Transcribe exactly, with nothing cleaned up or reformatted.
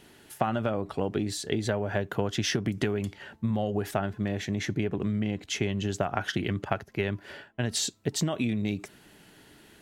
fan of our club. He's he's our head coach. He should be doing more with that information. He should be able to make changes that actually impact the game. And it's it's not unique